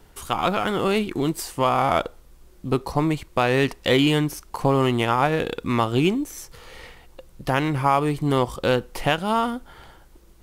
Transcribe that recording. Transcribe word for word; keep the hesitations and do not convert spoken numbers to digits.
Frage an euch, und zwar bekomme ich bald Aliens Colonial Marines, dann habe ich noch äh, Terra,